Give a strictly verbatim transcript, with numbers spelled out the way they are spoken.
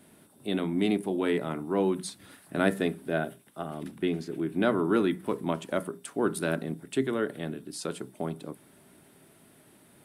in a meaningful way on roads, and I think that um, being that we've never really put much effort towards that in particular, and it is such a point of